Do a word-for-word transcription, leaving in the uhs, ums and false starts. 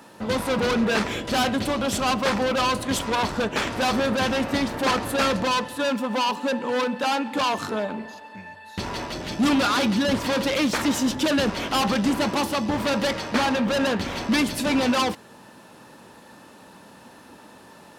Runden. Kleine Todesstrafe wurde ausgesprochen. Dafür werde ich dich fotze, boxen für Wochen und dann kochen. Junge, eigentlich wollte ich dich nicht killen, aber dieser Passabuch verdeckt meinen Willen. Mich zwingen auf